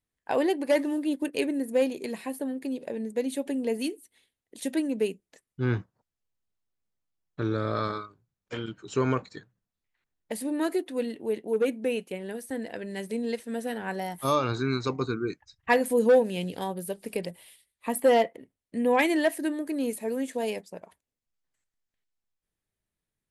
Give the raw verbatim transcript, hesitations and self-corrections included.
اقول لك بجد ممكن يكون ايه بالنسبه لي اللي حاسه ممكن يبقى بالنسبه لي شوبينج لذيذ. الشوبينج بيت. امم ال السوبر ماركت يعني. السوبر ماركت وال... وال... وبيت بيت يعني لو مثلا نبقى نازلين نلف مثلا على اه عايزين نظبط البيت. حاجه فور هوم يعني اه بالظبط كده. حاسه نوعين اللف دول ممكن يساعدوني شويه بصراحه.